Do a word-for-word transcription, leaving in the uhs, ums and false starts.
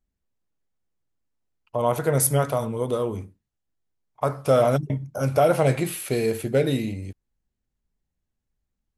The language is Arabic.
انا على فكره انا سمعت عن الموضوع ده قوي. حتى يعني أنا- انت عارف انا جه في في بالي.